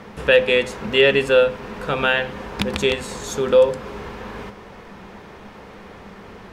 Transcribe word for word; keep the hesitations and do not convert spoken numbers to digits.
package, there is a command which is sudo